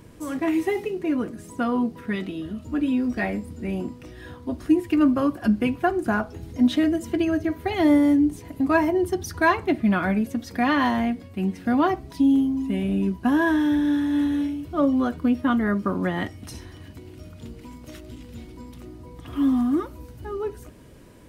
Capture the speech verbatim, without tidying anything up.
Well guys, I think they look so pretty. What do you guys think? Well, please give them both a big thumbs up and share this video with your friends. And go ahead and subscribe if you're not already subscribed. Thanks for watching. Say bye. Oh look, we found her a barrette. Aww.